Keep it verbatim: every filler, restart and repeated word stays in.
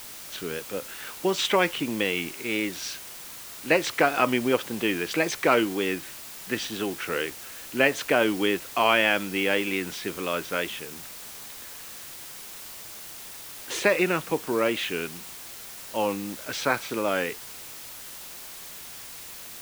to it. But what's striking me is, let's go, I mean, we often do this, let's go with, this is all true, let's go with I am the alien civilization. Setting up operation on a satellite